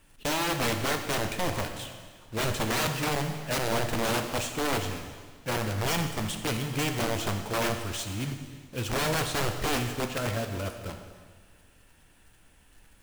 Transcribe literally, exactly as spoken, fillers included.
He may break down two hearts, one to lodge in and one to lay up stores in. And the man from Spain gave them some corn for seed, as well as some pigs which I had left them.